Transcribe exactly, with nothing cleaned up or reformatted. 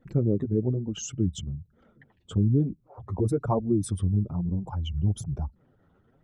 불편하게 내보낸 것일 수도 있지만 저희는 그것의 가부에 있어서는 아무런 관심도 없습니다.